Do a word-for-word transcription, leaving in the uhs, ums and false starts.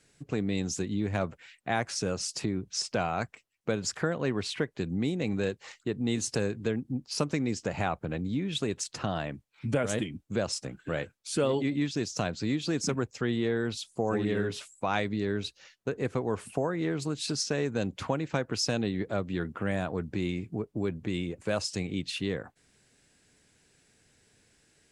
simply means that you have access to stock, but it's currently restricted, meaning that it needs to, there, something needs to happen. And usually it's time. Vesting. Right? Vesting, right. So usually it's time. So usually it's over three years, four, four years, years, five years. If it were four years, let's just say, then twenty-five percent of your, of your grant would be would be vesting each year.